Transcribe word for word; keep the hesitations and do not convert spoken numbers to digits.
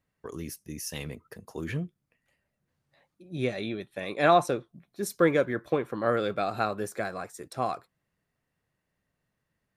or at least the same in conclusion. Yeah, you would think. And also, just bring up your point from earlier about how this guy likes to talk.